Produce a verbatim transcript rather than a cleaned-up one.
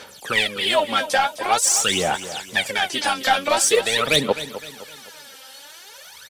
โครงหนีออกมาจากรัสเซียในขณะที่ทางการรัสเซียได้เร่ง